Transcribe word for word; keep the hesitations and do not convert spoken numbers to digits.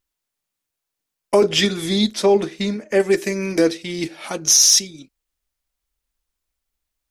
Ogilvy told him everything that he had seen.